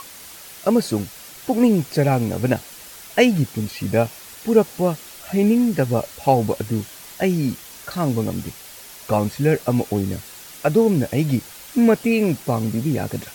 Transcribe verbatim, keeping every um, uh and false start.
ꯑꯃꯁꯨꯡ ꯄꯨꯛꯅꯤꯡ ꯆꯔꯥꯡꯅꯕꯅ ꯑꯩꯒꯤ ꯄꯨꯟꯁꯤꯗ ꯄꯨꯔꯛꯄ ꯍꯩꯅꯤꯡꯗꯕ ꯐꯥꯎꯕ ꯑꯗꯨ ꯑꯩ ꯈꯥꯡꯕ ꯉꯝꯗꯦ꯫ ꯀꯥꯎꯟꯁꯦꯂꯔ ꯑꯃ ꯑꯣꯏꯅ ꯑꯗꯣꯝꯅ ꯑꯩꯒꯤ ꯃꯇꯦꯡ ꯄꯥꯡꯕꯤꯕ ꯌꯥꯒꯗ꯭ꯔꯥ?